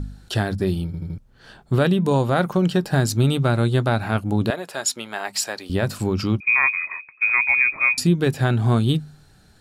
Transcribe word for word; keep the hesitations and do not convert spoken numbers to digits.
کرده ایم. ولی باور کن که تضمینی برای برحق بودن تصمیم اکثریت وجود ندارد. به تنهایی